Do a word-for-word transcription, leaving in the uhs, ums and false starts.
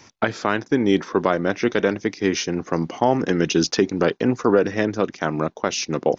I find the need for biometric identification from palm images taken by infrared handheld camera questionable.